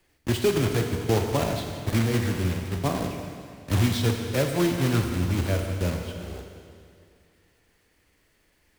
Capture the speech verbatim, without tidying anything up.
You're still going to take the core classes, but he majored in anthropology. And he said every interview he had for dental school,